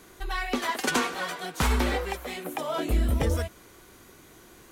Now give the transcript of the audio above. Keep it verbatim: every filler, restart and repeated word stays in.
Marry last night, I'll achieve everything for you.